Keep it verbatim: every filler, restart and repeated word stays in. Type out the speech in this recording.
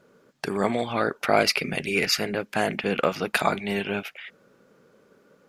The Rumelhart Prize Committee is independent of the Cognitive